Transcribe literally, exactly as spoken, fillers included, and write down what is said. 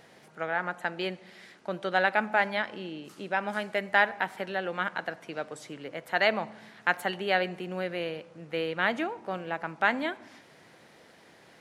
programas también con toda la campaña y, y vamos a intentar hacerla lo más atractiva posible. Estaremos hasta el día veintinueve de mayo con la campaña.